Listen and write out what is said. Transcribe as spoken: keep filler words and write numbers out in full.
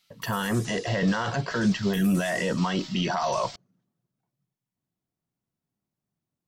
time, it had not occurred to him that it might be hollow.